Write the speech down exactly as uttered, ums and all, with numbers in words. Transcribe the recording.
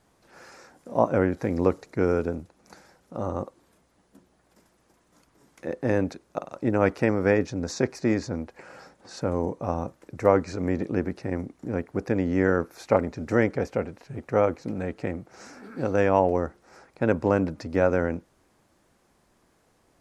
everything looked good, and uh, and uh, you know, I came of age in the sixties, and so uh, drugs immediately became, like, within a year of starting to drink, I started to take drugs, and they came, you know, they all were kind of blended together, and